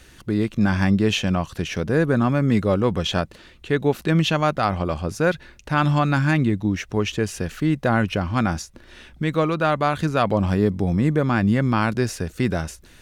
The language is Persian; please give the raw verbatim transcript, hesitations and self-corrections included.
به یک نهنگ شناخته شده به نام میگالو باشد که گفته می شود در حال حاضر تنها نهنگ گوش پشت سفید در جهان است. میگالو در برخی زبانهای بومی به معنی مرد سفید است.